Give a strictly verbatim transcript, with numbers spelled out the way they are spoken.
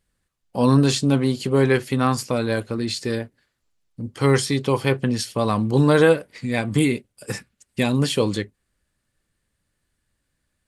Onun dışında bir iki böyle finansla alakalı işte Pursuit of Happiness falan. Bunları ya bir yanlış olacak.